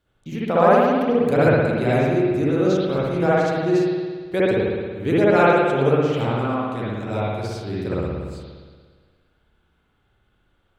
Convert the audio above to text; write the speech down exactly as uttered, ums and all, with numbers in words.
یہِ چھُ توازن تھوڑا غلط تِکیازِ دِل ٲس پرٛتھوی راج سٕنٛدِس پیٚترٕ وِگرراج ژورن شاہنامہ کٮ۪ن علاقس سۭتۍ رلٲومٕژ۔